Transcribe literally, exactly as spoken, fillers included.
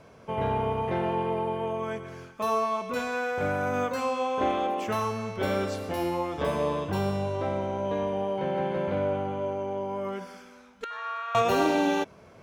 A blare of trumpets for the Lord.